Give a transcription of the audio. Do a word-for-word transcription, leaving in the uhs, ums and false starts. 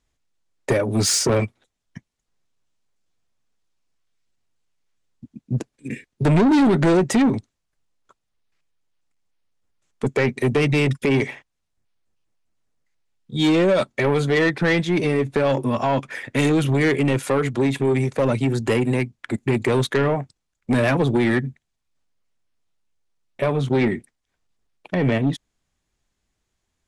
That was uh, the movies were good too, but they they did fear. Yeah, it was very cringy, and it felt all, and it was weird. In that first Bleach movie, he felt like he was dating that, that ghost girl. Now that was weird. That was weird. Hey man, you